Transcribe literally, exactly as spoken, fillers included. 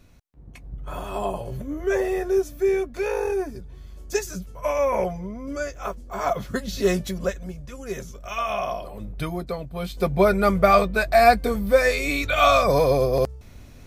Oh man, this feel good. This is, oh man, I, I appreciate you letting me do this. Oh, don't do it, don't push the button I'm about to activate. Oh.